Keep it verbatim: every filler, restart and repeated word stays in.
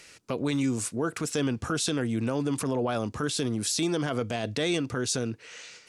But when you've worked with them in person or you know them for a little while in person and you've seen them have a bad day in person,